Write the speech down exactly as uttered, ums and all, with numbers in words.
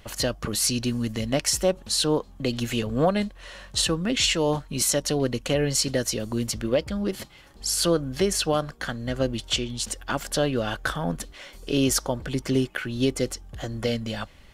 after proceeding with the next step. So they give you a warning, so make sure you settle with the currency that you are going to be working with, so this one can never be changed after your account is completely created and then they are